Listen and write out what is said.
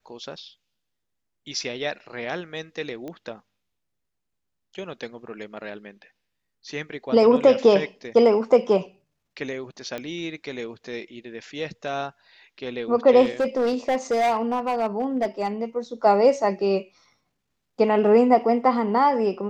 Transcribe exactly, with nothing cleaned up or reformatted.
cosas y si a ella realmente le gusta, yo no tengo problema realmente. Siempre y ¿Le cuando no le guste qué? afecte. ¿Que le guste qué? Que le guste salir, que le guste ir de fiesta, que le ¿Vos querés guste... que tu hija sea una vagabunda, que ande por su cabeza, que, que no le rinda cuentas a nadie? Como